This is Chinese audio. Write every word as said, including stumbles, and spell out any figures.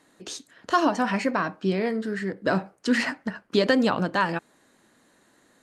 它好像还是把别人就是呃，就是别的鸟的蛋，然